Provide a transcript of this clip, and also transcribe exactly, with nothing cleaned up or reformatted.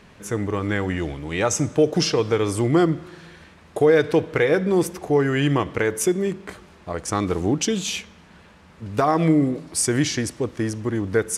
decembru, a ne u junu. I ja sam pokušao da razumem koja je to prednost koju ima predsednik Aleksandar Vučić da mu se više isplate izbori u decembru